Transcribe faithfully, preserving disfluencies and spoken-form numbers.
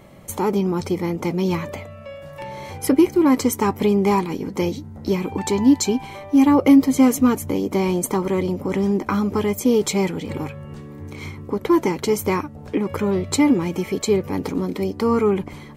Asta din motive întemeiate. Subiectul acesta prindea la iudei, iar ucenicii erau entuziasmați de ideea instaurării în curând a împărăției cerurilor. Cu toate acestea, lucrul cel mai dificil pentru Mântuitorul